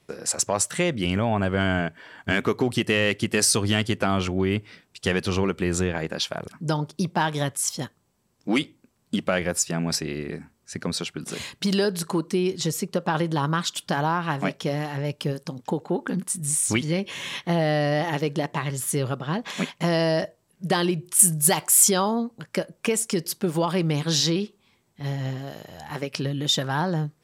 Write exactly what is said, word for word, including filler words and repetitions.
ça se passe très bien. Là. On avait un, un Coco qui était, qui était souriant, qui était enjoué, puis qui avait toujours le plaisir à être à cheval. Donc, hyper gratifiant. Oui, hyper gratifiant. Moi, c'est... C'est comme ça, je peux le dire. Puis là, du côté, je sais que tu as parlé de la marche tout à l'heure avec, oui. euh, avec ton Coco, comme tu dis si oui. bien, euh, avec la paralysie cérébrale. Oui. Euh, dans les petites actions, qu'est-ce que tu peux voir émerger euh, avec le, le cheval?